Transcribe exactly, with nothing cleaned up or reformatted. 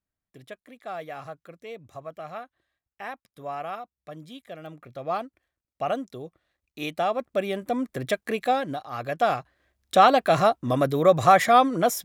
त्रिचक्रिकायाः कृते भवतः आप् द्वारा पञ्जीकरणं कृतवान् परन्तु एतावत्पर्यन्तं त्रिचक्रिका न आगता चालकः मम दूरभाषां न स्वीकरोति